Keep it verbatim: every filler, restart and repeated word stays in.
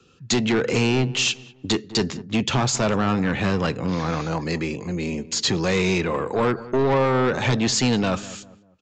Did your age, did, did you toss that around in your head like, oh, I don't know, maybe maybe it's too late, or or or had you seen enough